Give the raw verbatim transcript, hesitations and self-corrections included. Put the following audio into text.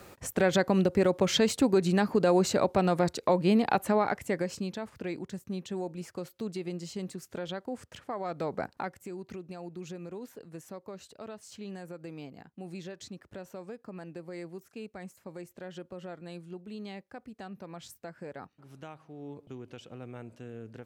Strażakom dopiero po sześciu godzinach udało się opanować ogień, a cała akcja gaśnicza, w której uczestniczyło blisko stu dziewięćdziesięciu strażaków, trwała dobę. Akcję utrudniał duży mróz, wysokość oraz silne zadymienia, mówi rzecznik prasowy Komendy Wojewódzkiej Państwowej Straży Pożarnej w Lublinie, kapitan Tomasz Stachyra. W dachu były też elementy drewniane.